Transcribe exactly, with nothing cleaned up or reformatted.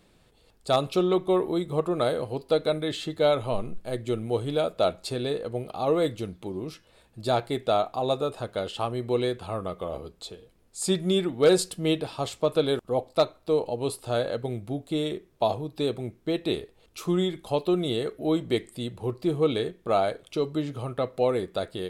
চাঞ্চল্যকর ওই ঘটনায় হত্যাকাণ্ডের শিকার হন একজন মহিলা, তার ছেলে এবং আরও একজন পুরুষ, যাকে তার আলাদা থাকা স্বামী বলে ধারণা করা হচ্ছে। সিডনির ওয়েস্টমিড হাসপাতালে রক্তাক্ত অবস্থায় এবং বুকে, বাহুতে এবং পেটে ছুরির ক্ষত নিয়ে ওই ব্যক্তি ভর্তি হলে প্রায় চব্বিশ ঘন্টা পরে তাকে